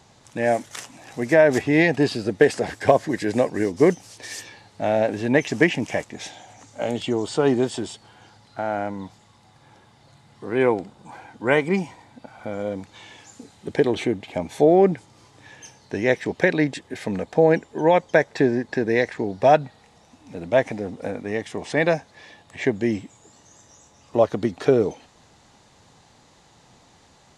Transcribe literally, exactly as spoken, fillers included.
Now we go over here, this is the best I've got, which is not real good. Uh, there's an exhibition cactus, and as you'll see, this is um, real raggedy. Um, the petals should come forward. The actual petalage from the point right back to the, to the actual bud at the back of the, uh, the actual centre. It should be like a big curl.